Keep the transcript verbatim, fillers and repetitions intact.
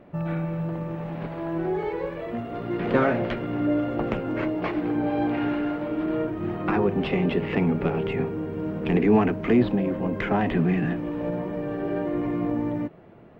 Darling, I wouldn't change a thing about you. And if you want to please me, you won't try to either.